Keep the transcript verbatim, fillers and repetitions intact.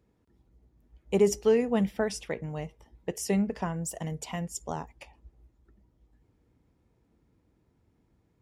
It is blue when first written with, but soon becomes an intense black.